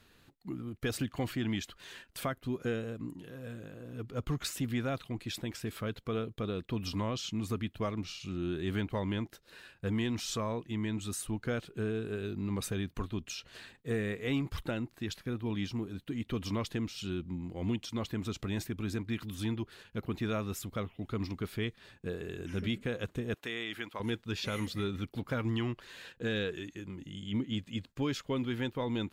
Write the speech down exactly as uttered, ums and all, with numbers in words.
peço-lhe que confirme isto. De facto, a, a, a progressividade com que isto tem que ser feito para, para todos nós nos habituarmos, eventualmente, a menos sal e menos açúcar uh, numa série de produtos. É, é importante este gradualismo, e todos nós temos, ou muitos de nós temos a experiência, por exemplo, de ir reduzindo a quantidade de açúcar que colocamos no café, uh, na bica, até, até eventualmente deixarmos de, de colocar nenhum, uh, e, e, e depois, quando eventualmente